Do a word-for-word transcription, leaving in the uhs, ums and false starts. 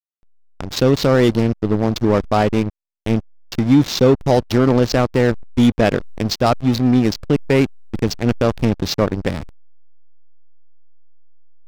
I'm so sorry again for the ones who are fighting, and to you so-called journalists out there, be better, and stop using me as clickbait, because N F L camp is starting back.